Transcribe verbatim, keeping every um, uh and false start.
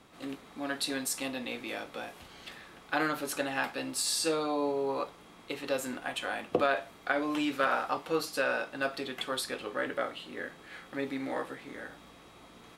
and one or two in Scandinavia, but I don't know if it's gonna happen, so if it doesn't, I tried. But I will leave, uh, I'll post uh, an updated tour schedule right about here, or maybe more over here.